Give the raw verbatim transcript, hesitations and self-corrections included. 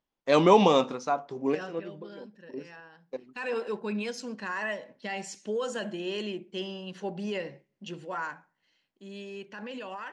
É o meu mantra, sabe? Turbulência é o meu mantra. É a... Cara, eu, eu conheço um cara que a esposa dele tem fobia de voar. E tá melhor,